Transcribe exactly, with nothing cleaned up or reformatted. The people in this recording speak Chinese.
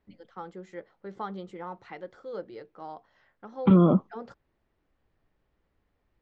那个汤就是会放进去，然后排的特别高，然后嗯然后